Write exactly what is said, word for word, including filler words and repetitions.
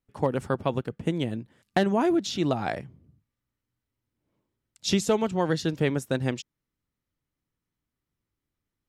court of her public opinion. And why would she lie? She's so much more rich and famous than him.